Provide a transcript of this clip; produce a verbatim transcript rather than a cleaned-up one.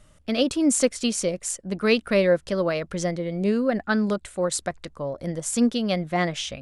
In eighteen sixty-six, the Great Crater of Kilauea presented a new and unlooked-for spectacle in the sinking and vanishing